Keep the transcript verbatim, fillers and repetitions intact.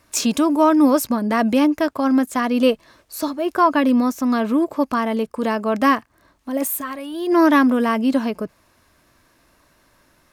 छिटो गर्नुहोस् भन्दा ब्याङ्कका कर्मचारीले सबैका अगाडि मसँग रुखो पाराले कुरा गर्दा मलाई साह्रै नराम्रो लागिरहेको।